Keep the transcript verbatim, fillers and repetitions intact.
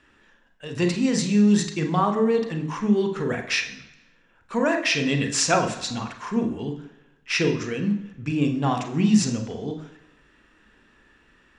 that he has used immoderate and cruel correction. Correction in itself is not cruel. Children, being not reasonable,